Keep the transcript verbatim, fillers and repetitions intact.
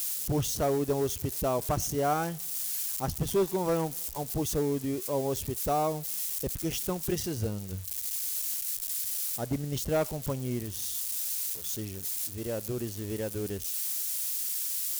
posto de saúde, a um hospital, passear. As pessoas que vão a um, a um posto de saúde ou a um hospital é porque estão precisando. Administrar companheiros, ou seja, vereadores e vereadoras,